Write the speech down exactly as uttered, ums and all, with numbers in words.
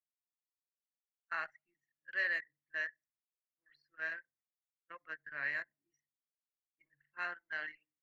As his relentless pursuer, Robert Ryan is infernally